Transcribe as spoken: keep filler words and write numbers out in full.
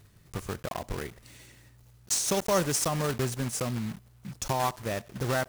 preferred to operate. So far this summer, there's been some talk that the Raptors